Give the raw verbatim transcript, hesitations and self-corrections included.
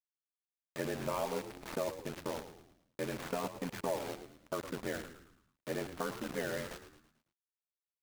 and in knowledge, self-control, and in self-control, perseverance, and in perseverance,